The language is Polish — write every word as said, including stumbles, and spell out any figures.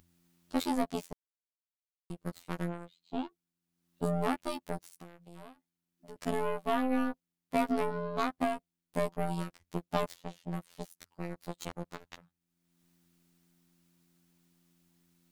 To się zapisuje w podświadomości i na tej podstawie wykreowała pewną mapę tego, jak ty patrzysz na wszystko, co cię otacza.